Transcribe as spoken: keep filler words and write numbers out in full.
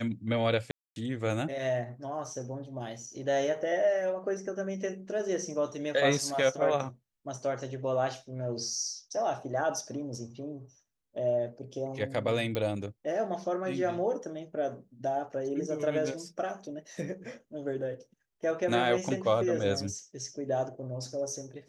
memória afetiva, né? É, nossa, é bom demais. E daí até é uma coisa que eu também tento trazer, assim, volta e meia eu É faço isso que eu umas ia tortas, falar. umas tortas de bolacha para meus, sei lá, afilhados, primos, enfim, é, porque é Que acaba um, lembrando. é uma forma de Entendi. amor também para dar para Sem eles através de um dúvidas. prato, né? Na verdade. Que é o que a minha Não, eu mãe sempre concordo fez, né? mesmo. Esse, esse cuidado conosco, ela sempre